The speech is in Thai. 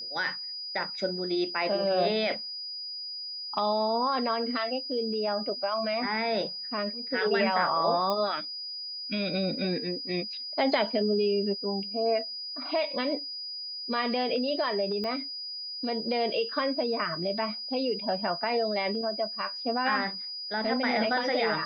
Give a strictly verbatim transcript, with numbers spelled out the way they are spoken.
อ่ะจากชลบุรีไปเกรุงเทพอออ๋อนอนค้างแค่คืนเดียวถูกต้องไหมใช่ค้างแค่คืค้างนเดียวอ๋อวันเสาร์อืมอืมอืมอืมอืมถ้าจากชลบุรีไปกรุงเทพเฮ้ยงั้นมาเดินไอันนี้ก่อนเลยดีไหมมันเดินไอคอนสยามเลยป่ะถ้าอยู่แถวแถวใกล้โรงแรมที่เขาจะพักใช่ป่ะอ่าเราถ้าไปไองั้นมาเดินไอคอนสยามคอนสยาม